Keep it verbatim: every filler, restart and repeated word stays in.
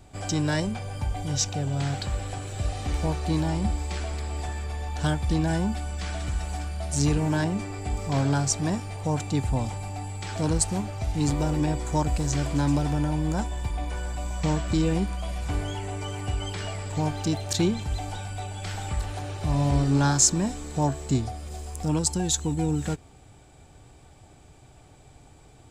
Fifty nine, इसके बाद forty nine, thirty nine, zero nine और लास्ट में फोर्टी फोर। तो दोस्तों इस बार मैं फोर के साथ नंबर बनाऊंगा। फोर्टी एट, फोर्टी थ्री और लास्ट में फोर्टी। तो दोस्तों इसको भी उल्टा